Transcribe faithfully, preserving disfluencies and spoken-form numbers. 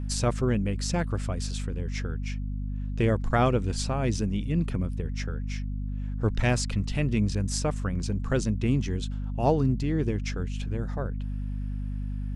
suffer and make sacrifices for their church. They are proud of the size and the income of their church. Her past contendings and sufferings and present dangers all endear their church to their heart.